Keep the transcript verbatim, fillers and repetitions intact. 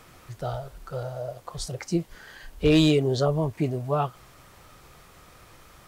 constructive. Et nous avons pu de voir